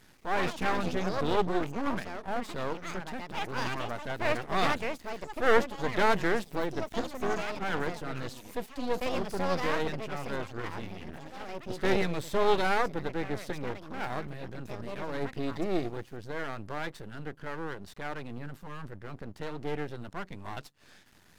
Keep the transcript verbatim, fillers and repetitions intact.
Why is challenging global warming also protected? We'll learn more about that later on. First, the Dodgers played the Pittsburgh Pirates on this fiftieth opening day in Chavez Ravine. The stadium was sold out, but the biggest single crowd may have been from the L A P D, which was there on bikes and undercover and scouting in uniform for drunken tailgaters in the parking lots.